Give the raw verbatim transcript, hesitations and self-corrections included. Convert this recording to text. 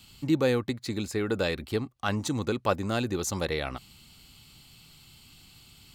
Antibiotic ചികിത്സയുടെ ദൈർഘ്യം അഞ്ച് മുതൽ പതിനാല് ദിവസം വരെയാണ്.